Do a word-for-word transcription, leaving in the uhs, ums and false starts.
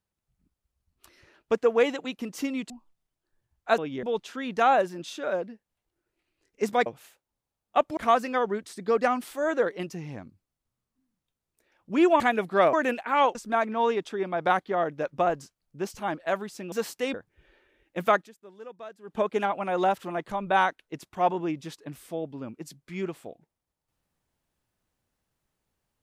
But the way that we continue to, as a tree does and should, is by upward, causing our roots to go down further into Him. We want to kind of grow upward and out. This magnolia tree in my backyard that buds this time every single, is a stable. In fact, just the little buds were poking out when I left. When I come back, it's probably just in full bloom. It's beautiful.